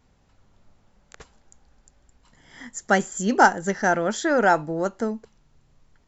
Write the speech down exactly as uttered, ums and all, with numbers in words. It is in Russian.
спасибо за хорошую работу